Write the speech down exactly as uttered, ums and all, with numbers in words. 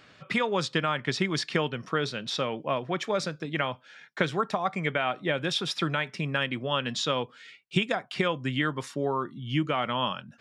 Appeal was denied because he was killed in prison. So, uh, which wasn't the, you know, because we're talking about, yeah, this was through nineteen ninety-one. And so he got killed the year before you got on.